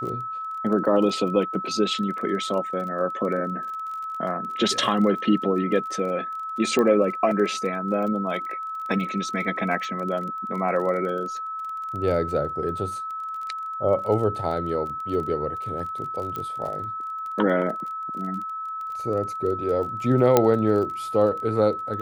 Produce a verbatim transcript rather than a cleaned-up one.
regardless of like the position you put yourself in or are put in, um, just yeah. time with people, you get to, you sort of like understand them, and like, then you can just make a connection with them no matter what it is. Yeah, exactly. It just, uh, over time, you'll, you'll be able to connect with them just fine. Right. Yeah. So that's good. Yeah. Do you know when your start, is that